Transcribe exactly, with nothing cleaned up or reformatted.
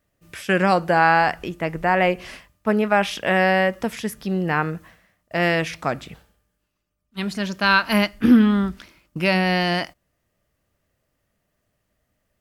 przyroda i tak dalej, ponieważ to wszystkim nam szkodzi. Ja myślę, że ta... E, ge,